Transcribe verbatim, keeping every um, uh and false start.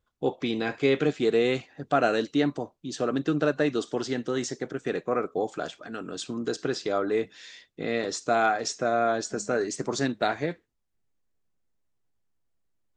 opina que prefiere parar el tiempo y solamente un treinta y dos por ciento dice que prefiere correr como Flash. Bueno, no es un despreciable eh, esta, esta, esta, esta- este porcentaje.